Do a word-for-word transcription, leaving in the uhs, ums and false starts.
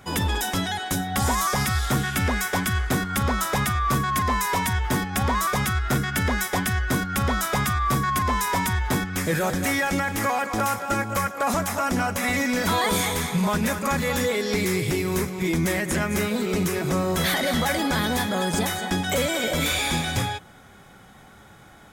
रतिया न कटत कटत न दिन हो मन कर ले ली यूपी में जमीन हो। अरे बड़ी महंगा भौजा ए